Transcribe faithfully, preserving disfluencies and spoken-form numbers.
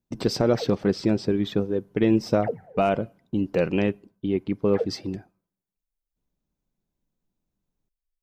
En dicha sala se ofrecían servicios de prensa, bar, internet y equipo de oficina.